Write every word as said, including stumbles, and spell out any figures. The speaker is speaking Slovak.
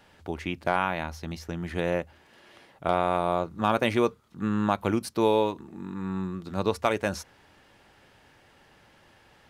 počíta. Ja si myslím, že uh, máme ten život um, ako ľudstvo, um, no dostali ten